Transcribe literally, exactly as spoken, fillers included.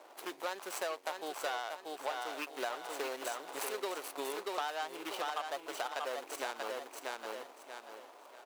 We plan to sell tahuka once a week lang since we still go to school para hindi siya makapekto sa academics namin.